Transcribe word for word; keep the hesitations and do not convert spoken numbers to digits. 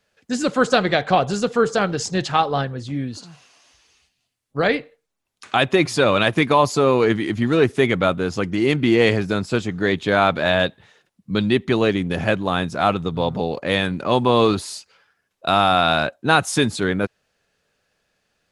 This is the first time it got caught. This is the first time the snitch hotline was used. Right? I think so. And I think also if if you really think about this, like the N B A has done such a great job at manipulating the headlines out of the bubble and almost uh, not censoring. That's